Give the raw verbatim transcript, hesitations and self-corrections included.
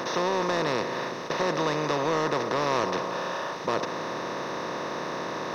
so many peddling the word of God, but